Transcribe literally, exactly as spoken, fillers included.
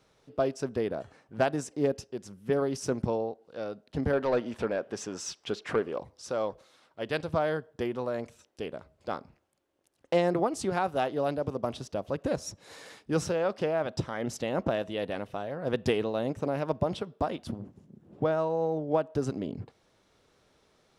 bytes of data. That is it. It's very simple. Uh, compared to like Ethernet, this is just trivial. So identifier, data length, data, done. And once you have that, you'll end up with a bunch of stuff like this. You'll say, okay, I have a timestamp, I have the identifier, I have a data length, and I have a bunch of bytes. Well, what does it mean?